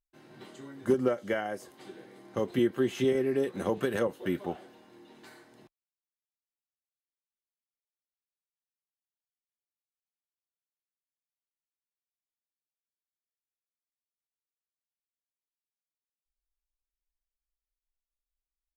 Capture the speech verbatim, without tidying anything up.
Good luck, guys. Hope you appreciated it and hope it helps people.